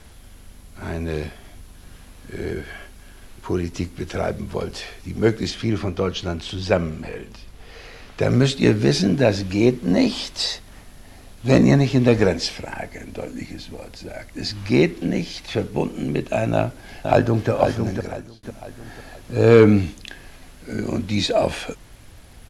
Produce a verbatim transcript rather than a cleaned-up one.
eine äh, Politik betreiben wollt, die möglichst viel von Deutschland zusammenhält, dann müsst ihr wissen, das geht nicht, wenn ihr nicht in der Grenzfrage ein deutliches Wort sagt. Es geht nicht, verbunden mit einer Haltung der offenen Grenzen. Ähm, und dies auf